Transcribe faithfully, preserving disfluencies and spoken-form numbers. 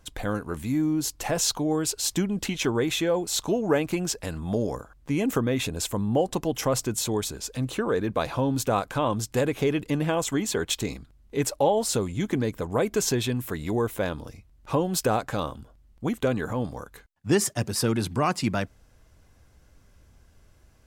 parent reviews, test scores, student-teacher ratio, school rankings, and more. The information is from multiple trusted sources and curated by Homes dot com's dedicated in-house research team. It's all so you can make the right decision for your family. Homes dot com. We've done your homework. This episode is brought to you by